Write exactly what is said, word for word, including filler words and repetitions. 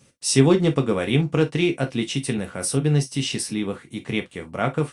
Сегодня поговорим про три отличительных особенности счастливых и крепких браков